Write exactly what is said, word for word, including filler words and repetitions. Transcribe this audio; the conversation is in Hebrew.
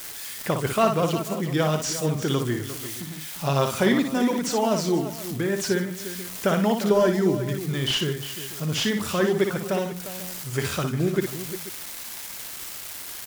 קו אחד, ואז הוא כבר הגיע עד צפון תל אביב. החיים התנהלו בצורה הזו, בעצם טענות לא היו, מפני שאנשים חיו בקטן וחלמו בקטן.